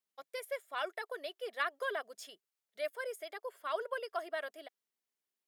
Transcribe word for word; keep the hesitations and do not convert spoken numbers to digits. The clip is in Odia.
ମତେ ସେ ଫାଉଲ୍‌ଟାକୁ ନେଇକି ରାଗ ଲାଗୁଛି! ରେଫରୀ ସେଇଟାକୁ ଫାଉଲ୍ ବୋଲି କହିବାର ଥିଲା ।